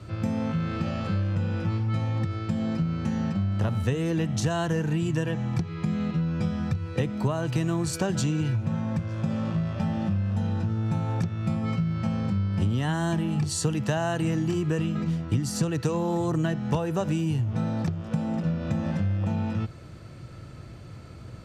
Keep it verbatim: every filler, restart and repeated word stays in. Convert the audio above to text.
Tra veleggiare e ridere e qualche nostalgia, ignari, solitari e liberi, il sole torna e poi va via.